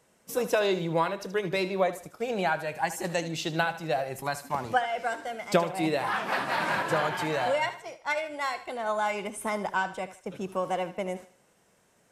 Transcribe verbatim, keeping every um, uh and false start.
tell you you wanted to bring baby wipes to clean the object. I said that you should not do that. It's less funny. But I brought them anyway. Don't do that. Don't do that. We have to, I am not going to allow you to send objects to people that have been in